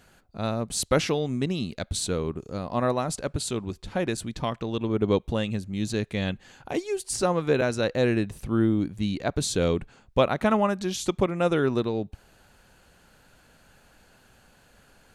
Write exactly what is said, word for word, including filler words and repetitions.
uh, special mini episode. Uh, on our last episode with Titus, we talked a little bit about playing his music, and I used some of it as I edited through the episode, but I kind of wanted just to put another little